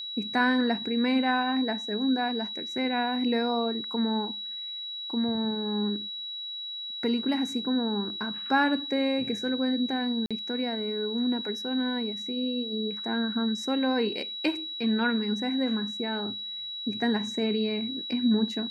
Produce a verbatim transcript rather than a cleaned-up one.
Están las primeras, las segundas, las terceras, luego como, como películas así como aparte, que solo cuentan la historia de una persona y así, y está Han Solo, y e- es enorme, o sea, es demasiado. Y están las series, es mucho.